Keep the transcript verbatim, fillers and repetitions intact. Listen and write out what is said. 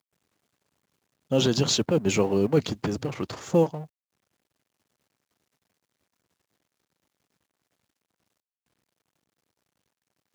Non, j'allais dire, je sais pas, mais genre, euh, moi, Kid Desbar, je le trouve fort. Hein.